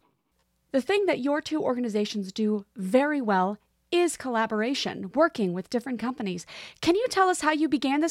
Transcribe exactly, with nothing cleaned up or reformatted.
The thing that your two organizations do very well is collaboration, working with different companies. Can you tell us how you began this